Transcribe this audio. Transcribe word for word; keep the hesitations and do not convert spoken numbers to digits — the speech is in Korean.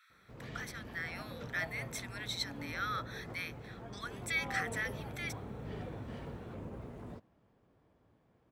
하셨나요? 라는 질문을 주셨네요. 네, 언제 가장 힘들